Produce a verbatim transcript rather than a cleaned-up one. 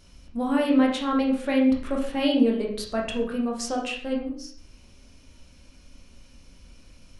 Why, my charming friend, profane your lips by talking of such things?